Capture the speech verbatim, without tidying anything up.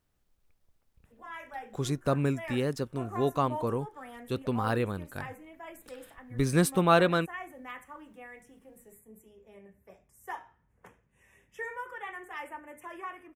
खुशी तब मिलती है जब तुम वो काम करो जो तुम्हारे मन का है। बिजनेस तुम्हारे मन